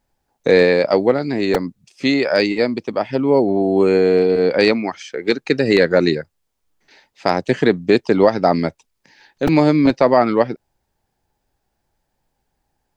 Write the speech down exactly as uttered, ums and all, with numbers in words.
آه، اولا هي في ايام بتبقى حلوه وايام وحشه، غير كده هي غاليه فهتخرب بيت الواحد عامه. المهم طبعا الواحد